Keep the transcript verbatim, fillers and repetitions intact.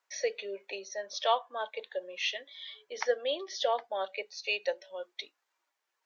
Securities and Stock Market Commission is the main stock market state authority.